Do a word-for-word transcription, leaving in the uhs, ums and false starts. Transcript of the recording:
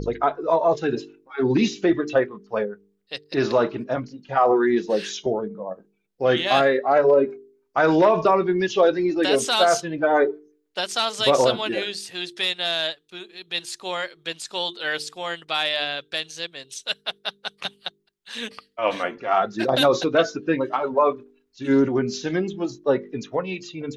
It's like, I, I'll, I'll tell you this. My least favorite type of player is like an empty calories, like scoring guard. Like yeah. I, I like, I love Donovan Mitchell. I think he's like that a sounds, fascinating guy. That sounds like but, someone like, yeah. who's who's been uh been score been scolded or scorned by uh Ben Simmons. Oh my God, dude! I know. So that's the thing. Like, I love, dude. When Simmons was like in twenty eighteen and